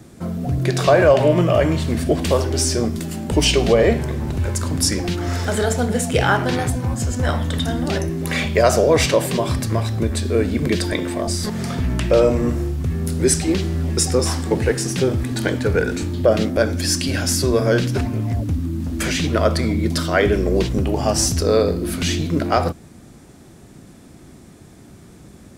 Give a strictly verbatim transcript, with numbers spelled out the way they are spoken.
Getreidearomen eigentlich, die Fruchtphase ein bisschen pushed away. Jetzt kommt sie. Also, dass man Whisky atmen lassen muss, ist mir auch total neu. Ja, Sauerstoff macht, macht mit äh, jedem Getränk was. Ähm, Whisky ist das komplexeste Getränk der Welt. Beim, beim Whisky hast du halt verschiedenartige Getreidenoten. Du hast äh, verschiedenartige